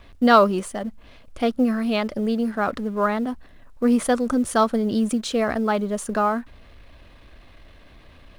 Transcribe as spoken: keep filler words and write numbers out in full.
"No," he said, taking her hand and leading her out to the veranda, where he settled himself in an easy chair and lighted a cigar.